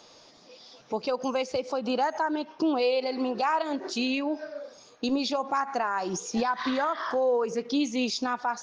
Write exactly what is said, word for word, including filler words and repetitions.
Porque eu conversei, foi diretamente com ele, ele me garantiu e me jogou para trás. E a pior coisa que existe na face